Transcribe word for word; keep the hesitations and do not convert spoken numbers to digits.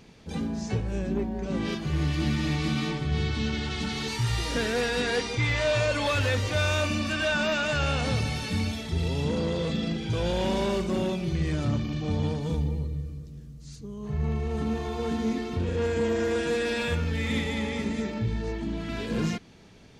cerca de ti. Te quiero, Alejandra, con todo mi amor. Soy feliz.